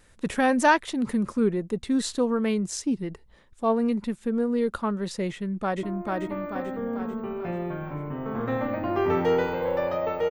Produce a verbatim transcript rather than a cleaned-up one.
The transaction concluded, the two still remained seated, falling into familiar conversation. Biden, Biden, Biden, Biden, Biden, Biden.